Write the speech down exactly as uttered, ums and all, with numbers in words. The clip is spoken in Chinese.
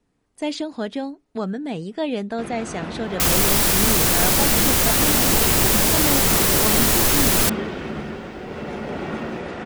在生活中，我们每一个人都在享受着别人给予的或者给的爱。